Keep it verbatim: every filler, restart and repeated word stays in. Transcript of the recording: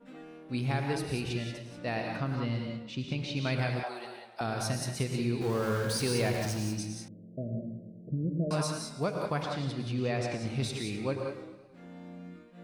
We have this patient that comes in. She thinks she might have a gluten uh, sensitivity or celiac disease. Um, can you tell us what questions would you ask in the history? What